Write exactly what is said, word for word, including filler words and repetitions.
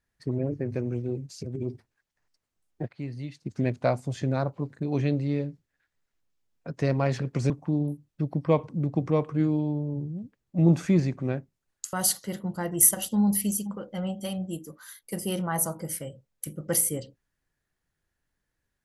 em termos de, de saber o que existe e como é que está a funcionar, porque hoje em dia até é mais representativo do que o próprio, do que o próprio mundo físico, não é? Eu acho que perco um bocado disso. Sabes, no mundo físico, a mim tem-me dito que eu devia ir mais ao café, tipo, aparecer.